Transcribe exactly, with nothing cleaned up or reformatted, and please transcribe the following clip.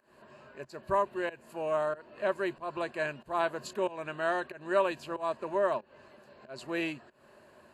It's appropriate for every public and private school in America and really throughout the world. As we